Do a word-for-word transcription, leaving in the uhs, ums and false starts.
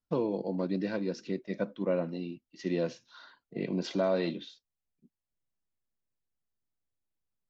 o, o más bien dejarías que te capturaran y, y serías eh, una esclava de ellos?